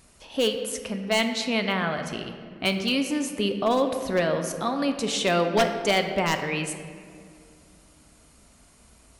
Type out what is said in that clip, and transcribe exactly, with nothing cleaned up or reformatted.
hates conventionality, and uses the old thrills only to show what dead batteries